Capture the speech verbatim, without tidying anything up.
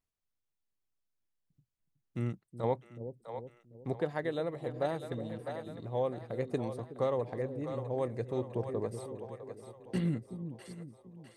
مم. هو ممكن الحاجة اللي أنا بحبها في ال- في اللي هو الحاجات المسكرة والحاجات دي اللي هو الجاتو والتورته بس.